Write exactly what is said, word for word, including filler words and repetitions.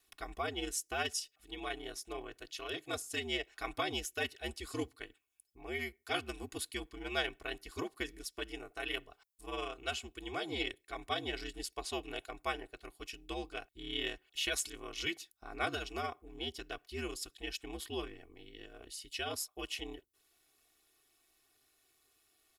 компании стать, внимание, снова этот человек на сцене, компании стать антихрупкой. Мы в каждом выпуске упоминаем про антихрупкость господина Талеба. В нашем понимании компания, жизнеспособная компания, которая хочет долго и счастливо жить, она должна уметь адаптироваться к внешним условиям. И сейчас очень